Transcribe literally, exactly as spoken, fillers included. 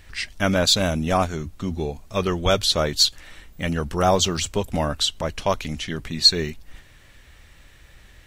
M S N, Yahoo, Google, other websites, and your browser's bookmarks by talking to your P C.